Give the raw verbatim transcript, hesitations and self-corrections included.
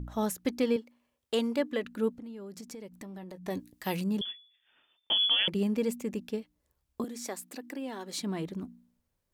ഹോസ്പിറ്റലിൽ എന്റെ ബ്ലഡ് ഗ്രൂപ്പിന് യോജിച്ച രക്തം കണ്ടെത്താൻ കഴിഞ്ഞില്ല. അടിയന്തിര സ്ഥിതിക്ക് ഒരു ശസ്ത്രക്രിയ ആവശ്യമായിരുന്നു.